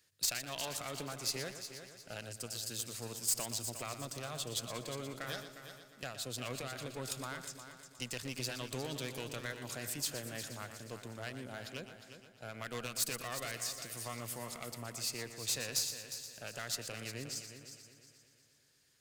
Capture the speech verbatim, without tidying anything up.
zijn al al geautomatiseerd. Uh, dat is dus bijvoorbeeld het stansen van plaatmateriaal, zoals een auto in elkaar. Ja, ja zoals een auto eigenlijk wordt gemaakt. Die technieken zijn al doorontwikkeld, daar werd nog geen fietsframe mee gemaakt en dat doen wij nu eigenlijk. Uh, maar door dat stuk arbeid te vervangen voor een geautomatiseerd proces, uh, daar zit dan je winst.